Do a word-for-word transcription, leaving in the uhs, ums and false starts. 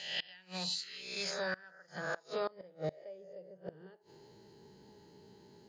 la presentación del M P I C que es de Mac.